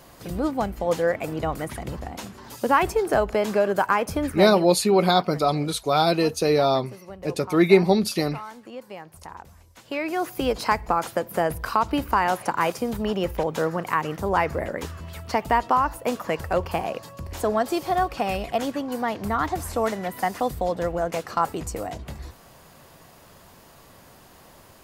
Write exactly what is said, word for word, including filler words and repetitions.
Move one folder and you don't miss anything. With iTunes open, go to the iTunes menu. Yeah, we'll see what happens. I'm just glad it's a um, it's a three-game homestand. On the Advanced tab. Here you'll see a checkbox that says Copy Files to iTunes Media Folder when adding to library. Check that box and click OK. So once you've hit OK, anything you might not have stored in the central folder will get copied to it.